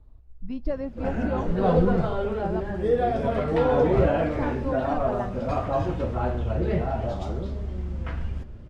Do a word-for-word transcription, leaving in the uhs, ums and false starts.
Dicha desviación fue controlada por el usando una palanca.